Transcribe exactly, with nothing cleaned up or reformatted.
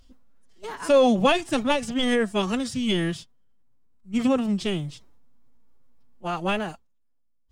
Yeah. So whites and blacks have been here for hundreds of years. Neither one of them changed. Why? Why not?